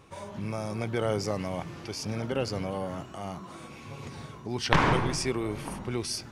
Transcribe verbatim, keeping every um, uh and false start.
Набираю заново. То есть не набираю заново, а лучше прогрессирую в плюс.